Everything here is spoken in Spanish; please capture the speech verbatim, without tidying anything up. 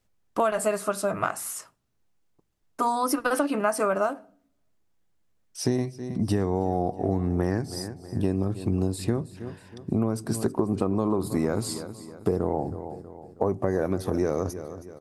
por hacer esfuerzo de más. Tú sí vas al gimnasio, ¿verdad? Sí, llevo un mes yendo al gimnasio. No es que esté contando los días, pero hoy pagué la mensualidad.